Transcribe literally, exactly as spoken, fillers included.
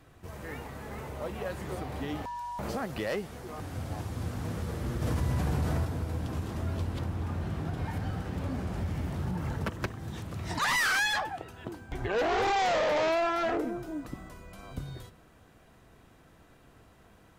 All you ask is some gay. It's not gay.